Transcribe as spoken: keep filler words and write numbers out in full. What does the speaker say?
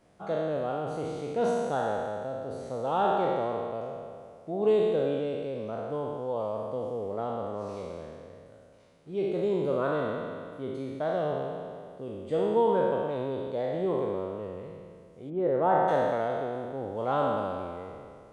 करने वालों से शिकस्त खा जाता था, तो सज़ा के तौर पर पूरे कबीले के मर्दों को और औरतों को गुलाम और लौंडिया बनाया जाता था। ये कदीम ज़माने में ये चीज़ पैदा हो गई, तो जंगों में पकड़े हुए कैदियों के मामले में ये रिवाज चल पड़ा कि उनको गुलाम बना दिया